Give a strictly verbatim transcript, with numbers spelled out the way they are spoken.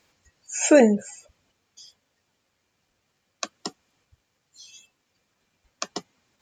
fünf,